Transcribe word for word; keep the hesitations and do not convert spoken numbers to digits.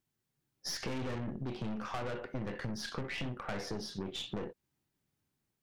Skadden became caught up in the conscription crisis which split